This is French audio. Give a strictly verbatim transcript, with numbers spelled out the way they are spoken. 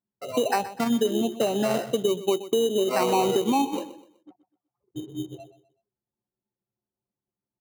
Et afin de nous permettre de voter les amendements,